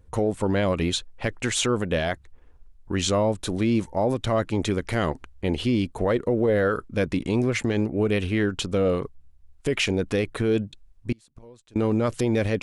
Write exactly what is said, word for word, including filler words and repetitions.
cold formalities, Hector Servadac resolved to leave all the talking to the Count, and he, quite aware that the Englishmen would adhere to the fiction that they could be supposed to know nothing that had